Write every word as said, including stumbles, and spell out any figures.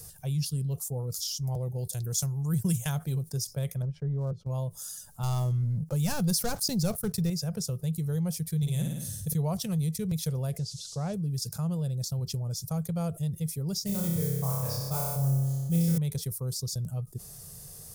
I usually look for with smaller goaltenders. So I'm really happy with this pick, and I'm sure you are as well. Um, but yeah, this wraps things up for today's episode. Thank you very much for tuning in. If you're watching on YouTube, make sure to like and subscribe. Leave us a comment letting us know what you want us to talk about. And if you're listening on your podcast platform, make sure to make us your first listen of the